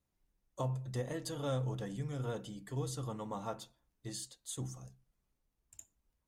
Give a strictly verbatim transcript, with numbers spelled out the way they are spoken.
Ob der Ältere oder Jüngere die größere Nummer hat, ist Zufall.